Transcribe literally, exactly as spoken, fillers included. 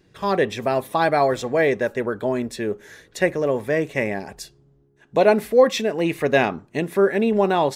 cottage about five hours away that they were going to take a little vacay at. But unfortunately for them, and for anyone else